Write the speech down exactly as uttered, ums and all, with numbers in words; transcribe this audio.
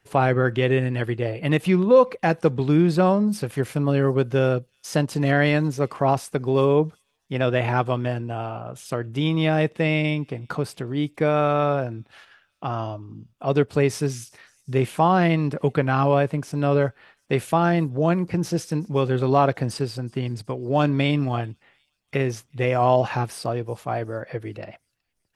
fiber, get it in every day. And if you look at the blue zones, if you're familiar with the centenarians across the globe, you know, they have them in uh, Sardinia, I think, and Costa Rica and um, other places. They find Okinawa, I think is another. They find one consistent, well, there's a lot of consistent themes, but one main one is they all have soluble fiber every day.